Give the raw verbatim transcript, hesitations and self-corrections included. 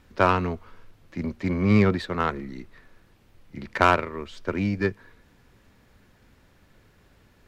Lontano tintinnio di sonagli, il carro stride.